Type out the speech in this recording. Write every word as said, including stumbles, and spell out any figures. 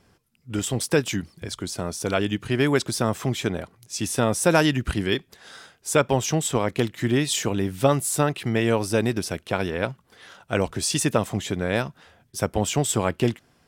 De son statut, est-ce que c'est un salarié du privé ou est-ce que c'est un fonctionnaire ? Si c'est un salarié du privé, sa pension sera calculée sur les vingt-cinq meilleures années de sa carrière, alors que si c'est un fonctionnaire, sa pension sera calculée